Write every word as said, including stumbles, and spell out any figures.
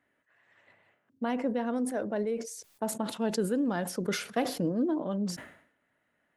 Maike, wir haben uns ja überlegt, was macht heute Sinn, mal zu besprechen. Und